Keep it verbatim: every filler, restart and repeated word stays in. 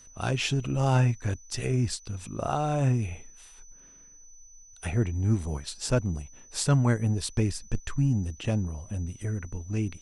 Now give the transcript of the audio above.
I should like a taste of life. I heard a new voice suddenly, somewhere in the space between the general and the irritable lady.